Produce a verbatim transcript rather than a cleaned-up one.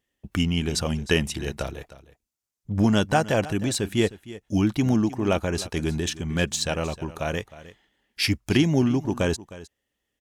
opiniile sau intențiile tale. Bunătatea ar trebui să fie ultimul lucru la care să te gândești când mergi seara la culcare și primul lucru care